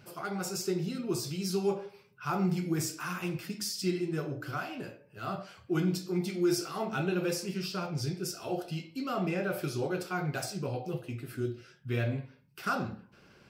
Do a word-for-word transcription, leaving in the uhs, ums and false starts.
Fragen, was ist denn hier los? Wieso haben die U S A ein Kriegsziel in der Ukraine? Ja? Und, und die U S A und andere westliche Staaten sind es auch, die immer mehr dafür Sorge tragen, dass überhaupt noch Krieg geführt werden kann.